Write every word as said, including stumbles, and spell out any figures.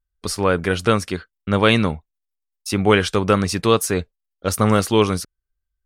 посылают гражданских на войну. Тем более, что в данной ситуации основная сложность